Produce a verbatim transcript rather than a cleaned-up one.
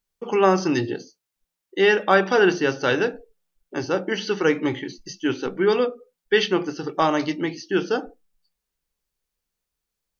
kullansın diyeceğiz. Eğer I P adresi yazsaydık mesela üç sıfıra gitmek istiyorsa bu yolu, beş nokta sıfır ağına gitmek istiyorsa